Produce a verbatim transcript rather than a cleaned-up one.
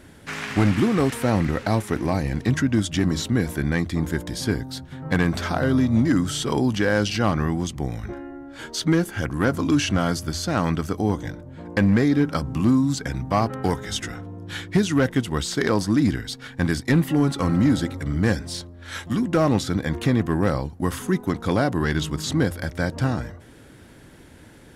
When Blue Note founder Alfred Lion introduced Jimmy Smith in nineteen fifty-six, an entirely new soul jazz genre was born. Smith had revolutionized the sound of the organ and made it a blues and bop orchestra. His records were sales leaders and his influence on music immense. Lou Donaldson and Kenny Burrell were frequent collaborators with Smith at that time.